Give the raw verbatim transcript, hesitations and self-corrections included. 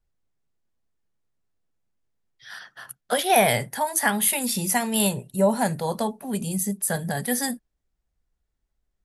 而且通常讯息上面有很多都不一定是真的，就是